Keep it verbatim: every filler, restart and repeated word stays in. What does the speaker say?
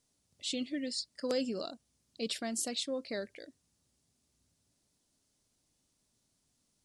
She introduced Caligula, a transsexual character.